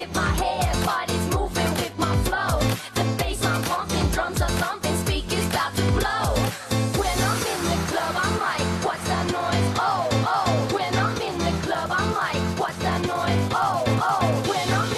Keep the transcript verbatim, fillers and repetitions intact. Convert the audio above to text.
My head, body's moving with my flow. The bass I'm pumping, drums are thumping, speakers about to blow. When I'm in the club, I'm like, what's that noise? Oh, oh. When I'm in the club, I'm like, what's that noise? Oh, oh. When I'm